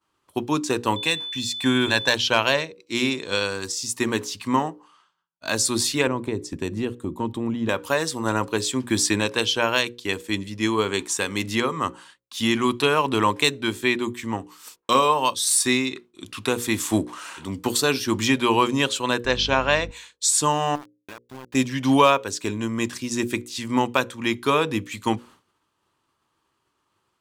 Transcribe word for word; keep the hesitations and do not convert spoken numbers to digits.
Propos de cette enquête, puisque Natacha Ray est euh, systématiquement associée à l'enquête. C'est-à-dire que quand on lit la presse, on a l'impression que c'est Natacha Ray qui a fait une vidéo avec sa médium, qui est l'auteur de l'enquête de faits et documents. Or, c'est tout à fait faux. Donc pour ça, je suis obligé de revenir sur Natacha Ray sans la pointer du doigt, parce qu'elle ne maîtrise effectivement pas tous les codes, et puis quand